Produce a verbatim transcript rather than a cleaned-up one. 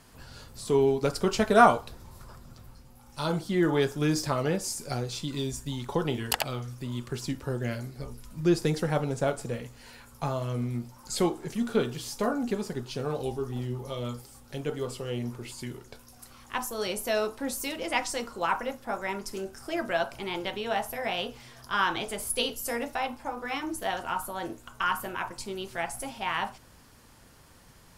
So let's go check it out. I'm here with Liz Thomas. Uh, she is the coordinator of the Pursuit program. So, Liz, thanks for having us out today. Um, so if you could, just start and give us like a general overview of N W S R A and Pursuit. Absolutely. So Pursuit is actually a cooperative program between Clearbrook and N W S R A. Um, it's a state certified program, so that was also an awesome opportunity for us to have.